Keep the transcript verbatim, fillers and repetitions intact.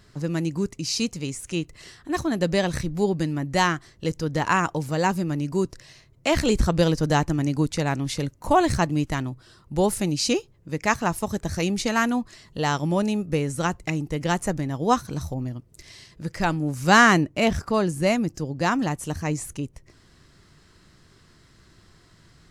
ומנהיגות אישית ועסקית. אנחנו נדבר על חיבור בין מדע לתודעה, הובלה ומנהיגות, איך להתחבר לתודעת המנהיגות שלנו, של כל אחד מאיתנו, באופן אישי, וכך להפוך את החיים שלנו להרמונים בעזרת האינטגרציה בין הרוח לחומר. וכמובן, איך כל זה מתורגם להצלחה עסקית.